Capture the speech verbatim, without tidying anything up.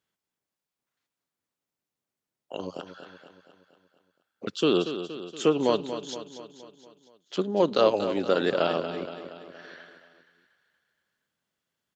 Tout, tout le monde, tout le monde a envie d'aller à Harlem.